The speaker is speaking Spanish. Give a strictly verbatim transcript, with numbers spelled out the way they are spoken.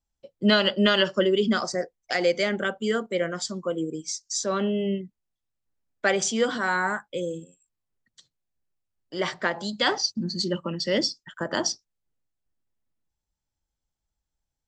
No, no, no, los colibrís no, o sea, aletean rápido, pero no son colibrís. Son parecidos a eh, las catitas, no sé si los conoces, las catas.